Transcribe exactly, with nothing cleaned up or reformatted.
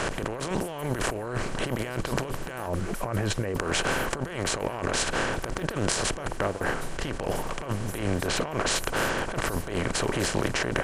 It wasn't long before he began to look down on his neighbors for being so honest that they didn't suspect other people of being dishonest and for being so easily treated.